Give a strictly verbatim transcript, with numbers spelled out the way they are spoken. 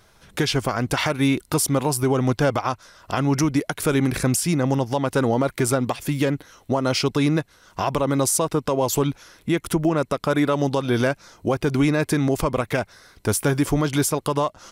كشف عن تحري قسم الرصد والمتابعة عن وجود أكثر من خمسين منظمة ومركزا بحثيا وناشطين عبر منصات التواصل يكتبون تقارير مضللة وتدوينات مفبركة تستهدف مجلس القضاء